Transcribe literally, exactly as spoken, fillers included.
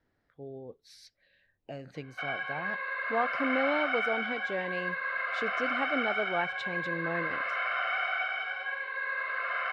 ports and things like that. While Camilla was on her journey, she did have another life-changing moment.